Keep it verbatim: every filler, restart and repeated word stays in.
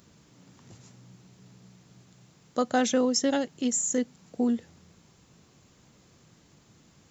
покажи озеро иссык куль